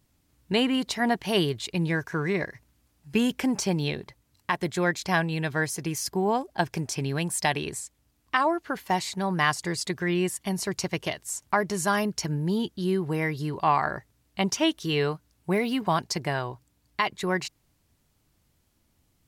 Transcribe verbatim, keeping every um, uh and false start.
Maybe turn a page in your career. Be continued at the Georgetown University School of Continuing Studies. Our professional master's degrees and certificates are designed to meet you where you are and take you where you want to go. At George